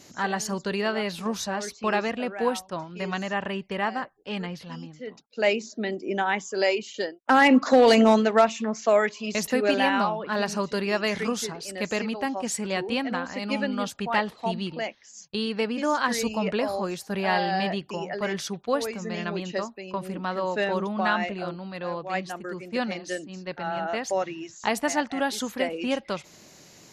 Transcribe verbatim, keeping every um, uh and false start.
a las autoridades rusas por haberle puesto de manera reiterada en aislamiento. Estoy pidiendo a las autoridades rusas que permitan que se le atienda en un hospital civil y debido a su complejo historial médico por el supuesto envenenamiento confirmado por un amplio número de instituciones independientes, a estas alturas sufre ciertos